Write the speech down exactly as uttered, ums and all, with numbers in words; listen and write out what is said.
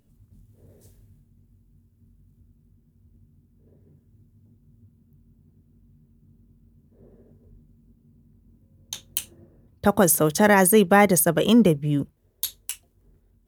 Takwas sau tara zai ba da saba'in da biyu.